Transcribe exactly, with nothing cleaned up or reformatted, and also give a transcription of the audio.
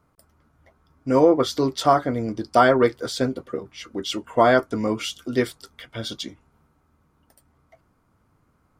Noah was still targeting the direct ascent approach, which required the most lift capacity.